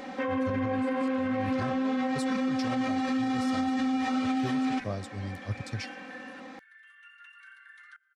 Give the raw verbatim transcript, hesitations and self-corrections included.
This week we're joined by Pulitzer Prize-winning architecture